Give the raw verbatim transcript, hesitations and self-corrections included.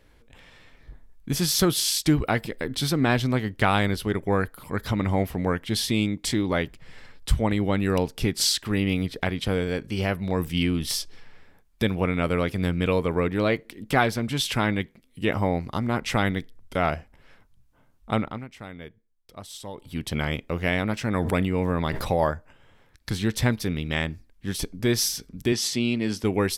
This is so stupid. I, I just imagine like a guy on his way to work or coming home from work, just seeing two like twenty-one-year-old kids screaming at each other that they have more views than one another, like in the middle of the road. You're like, guys, I'm just trying to get home. I'm not trying to, uh, I'm, I'm not trying to assault you tonight, okay? I'm not trying to run you over in my car because you're tempting me, man. You're t- this this scene is the worst.